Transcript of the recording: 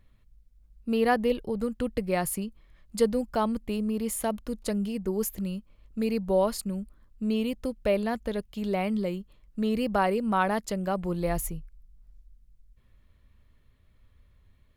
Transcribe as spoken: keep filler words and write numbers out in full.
ਮੇਰਾ ਦਿਲ ਉਦੋਂ ਟੁੱਟ ਗਿਆ ਸੀ ਜਦੋਂ ਕੰਮ 'ਤੇ ਮੇਰੇ ਸਭ ਤੋਂ ਚੰਗੇ ਦੋਸਤ ਨੇ ਮੇਰੇ ਬੌਸ ਨੂੰ ਮੇਰੇ ਤੋਂ ਪਹਿਲਾਂ ਤਰੱਕੀ ਲੈਣ ਲਈ ਮੇਰੇ ਬਾਰੇ ਮਾੜਾ ਚੰਗਾ ਬੋਲਿਆ ਸੀ।